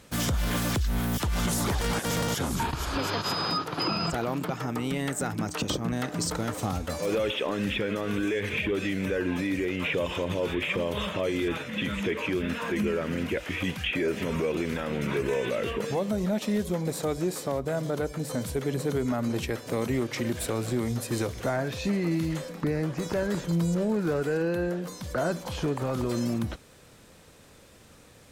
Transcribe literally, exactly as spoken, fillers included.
سلام به همه زحمتکشان ایستگاه فردا. داداش آنچنان له شدیم در زیر این شاخه ها و شاخه های تیک تاکی و اینستاگرامی که هیچی از ما باقی نمونده. باور کن والا اینا چه یه جمله سازی ساده هم بلد نیستن، سه برسه به مملکت داری و کلیپ سازی و این چیزا. فرشی بینتی تنش مو داره، بد شد حالمون.